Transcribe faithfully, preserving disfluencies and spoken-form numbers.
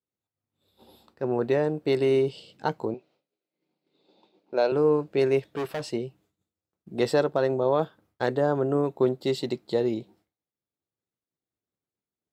Kemudian pilih akun, lalu pilih privasi, geser paling bawah ada menu kunci sidik jari.